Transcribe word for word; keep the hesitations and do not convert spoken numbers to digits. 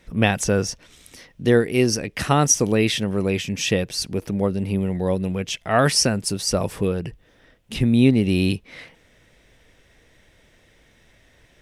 Matt says, there is a constellation of relationships with the more than human world in which our sense of selfhood, community,